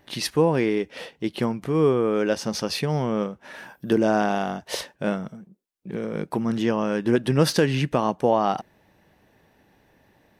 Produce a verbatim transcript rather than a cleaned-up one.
sport et, et qui ont un peu euh, la sensation euh, de la euh, euh, comment dire de, de nostalgie par rapport à